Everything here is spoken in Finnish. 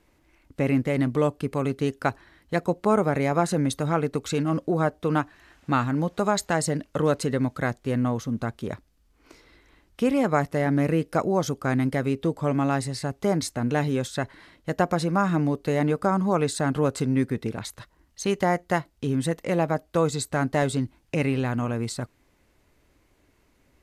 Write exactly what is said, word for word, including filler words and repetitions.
Perinteinen blokkipolitiikka jako porvari- ja vasemmistohallituksiin on uhattuna maahanmuuttovastaisen ruotsidemokraattien nousun takia. Kirjeenvaihtajamme Riikka Uosukainen kävi tukholmalaisessa Tenstan lähiössä ja tapasi maahanmuuttajan, joka on huolissaan Ruotsin nykytilasta. Siitä, että ihmiset elävät toisistaan täysin erillään olevissa